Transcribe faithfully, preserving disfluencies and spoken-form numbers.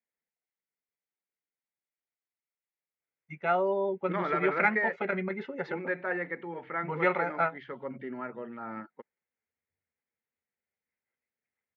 Y Cao, cuando no, subió Franco, es que fue la misma que subía, ¿cierto? Un detalle que tuvo Franco es que no ah. quiso continuar con la...